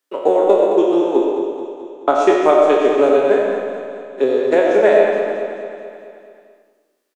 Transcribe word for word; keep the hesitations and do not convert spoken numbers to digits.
orada okuduğu aşık parçacıklarını e, tercüme etti.